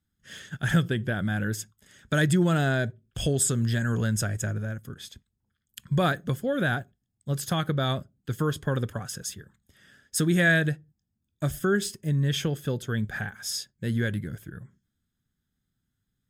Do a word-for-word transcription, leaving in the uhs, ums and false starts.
I don't think that matters. But I do want to pull some general insights out of that at first. But before that, let's talk about the first part of the process here. So we had a first initial filtering pass that you had to go through.